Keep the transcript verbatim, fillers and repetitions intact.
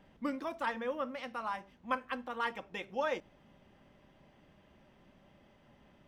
มึงเข้าใจไหมว่ามันไม่อันตรายมันอันตรายกับเด็กเว้ย